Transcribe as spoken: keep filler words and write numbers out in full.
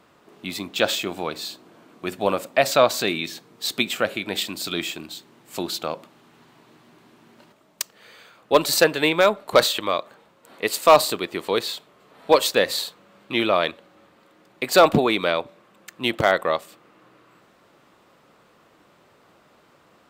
using just your voice with one of S R C's speech recognition solutions, full stop. Want to send an email? Question mark. It's faster with your voice. Watch this. New line. Example email. New paragraph.